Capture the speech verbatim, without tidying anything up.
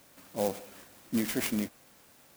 of nutrition.